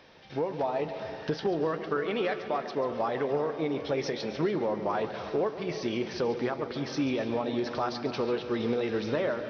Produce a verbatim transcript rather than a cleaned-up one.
Worldwide, this will work for any Xbox worldwide or any PlayStation three worldwide or P C. So if you have a P C and want to use classic controllers for emulators there,